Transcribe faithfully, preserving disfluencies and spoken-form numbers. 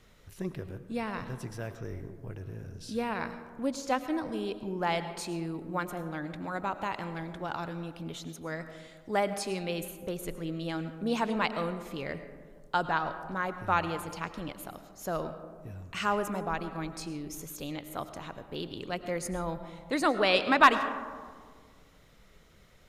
Think of it. Yeah. That's exactly what it is. Yeah, which definitely led to, once I learned more about that and learned what autoimmune conditions were, led to basically me own, me having my own fear about my yeah. body is attacking itself. So yeah. how is my body going to sustain itself to have a baby? Like there's no, there's no way, my body,